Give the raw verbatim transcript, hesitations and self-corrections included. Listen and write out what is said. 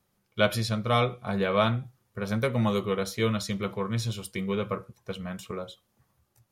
L'absis central, a llevant, presenta com a decoració una simple cornisa sostinguda per petites mènsules.